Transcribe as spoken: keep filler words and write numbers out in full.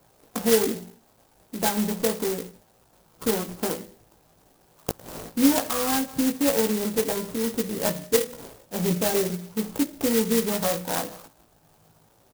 hole down the circle closed hole. You are future-oriented and seem to be a bit a rebel who sticks to his or her cause.